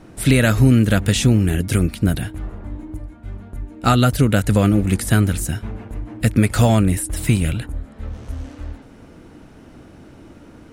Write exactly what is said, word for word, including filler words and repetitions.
Flera hundra personer drunknade. Alla trodde att det var en olyckshändelse. Ett mekaniskt fel.